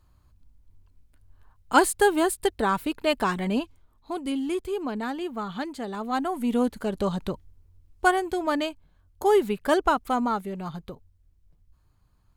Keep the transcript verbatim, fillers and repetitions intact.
અસ્તવ્યસ્ત ટ્રાફિકને કારણે હું દિલ્હીથી મનાલી વાહન ચલાવવાનો વિરોધ કરતો હતો, પરંતુ મને કોઈ વિકલ્પ આપવામાં આવ્યો ન હતો.